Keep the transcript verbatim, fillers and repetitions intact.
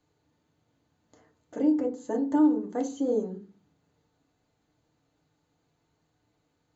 прыгать зонтом в бассейн